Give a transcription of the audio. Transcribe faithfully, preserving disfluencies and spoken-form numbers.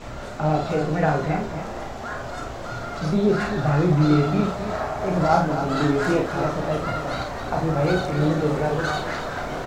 खेत में डालते हैं। बी भाई बी ए की एक बात बता, बी ए की एक खास होता है। अभी भाई